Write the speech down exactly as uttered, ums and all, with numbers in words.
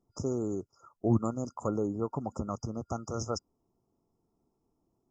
que uno en el colegio como que no tiene tantas